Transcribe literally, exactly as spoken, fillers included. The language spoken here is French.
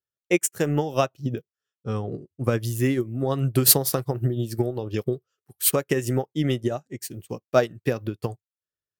extrêmement rapide. Euh, on, on va viser moins de deux cent cinquante millisecondes environ pour que ce soit quasiment immédiat et que ce ne soit pas une perte de temps.